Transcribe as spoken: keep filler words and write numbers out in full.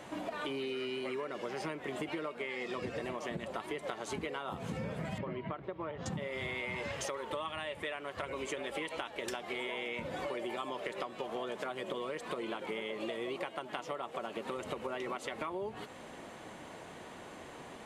Y, y bueno, pues eso en principio lo que, lo que tenemos en estas fiestas, así que nada, por mi parte pues eh, sobre todo agradecer a nuestra comisión de fiestas, que es la que pues digamos que está un poco detrás de todo esto y la que le dedica tantas horas para que todo esto pueda llevarse a cabo.